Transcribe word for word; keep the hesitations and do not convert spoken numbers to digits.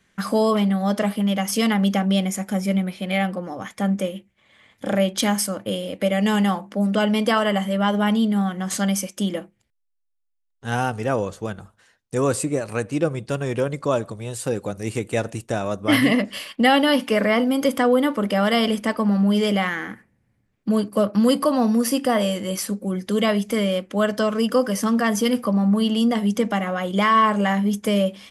joven o otra generación, a mí también esas canciones me generan como bastante rechazo, eh, pero no, no, puntualmente ahora las de Bad Bunny no, no son ese estilo. Ah, mirá vos, bueno. Debo decir que retiro mi tono irónico al comienzo de cuando dije qué artista Bad Bunny. No, no, es que realmente está bueno porque ahora él está como muy de la, muy, co- muy como música de, de su cultura, viste, de Puerto Rico, que son canciones como muy lindas, viste, para bailarlas, viste.